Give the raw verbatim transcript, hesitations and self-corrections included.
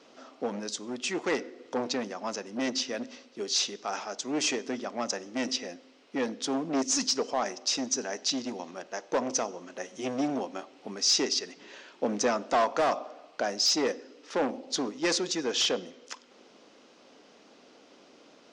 我们的主日聚会，恭敬的仰望在你面前，有七八哈主日学都仰望在你面前。愿主你自己的话语亲自来激励我们，来光照我们，来引领我们。我们谢谢你，我们这样祷告，感谢，奉主耶稣基督的圣名。